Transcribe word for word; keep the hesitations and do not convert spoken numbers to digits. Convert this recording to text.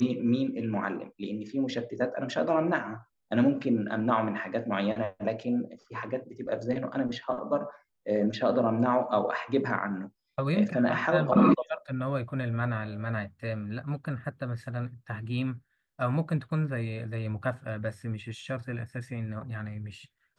مين المعلم، لان في مشتتات انا مش هقدر امنعها. انا ممكن امنعه من حاجات معينه، لكن في حاجات بتبقى في ذهنه انا مش هقدر مش هقدر امنعه او احجبها عنه. او يمكن فانا احاول مش شرط ان هو يكون المنع المنع التام، لا ممكن حتى مثلا التحجيم، او ممكن تكون زي زي مكافأة، بس مش الشرط الاساسي انه يعني مش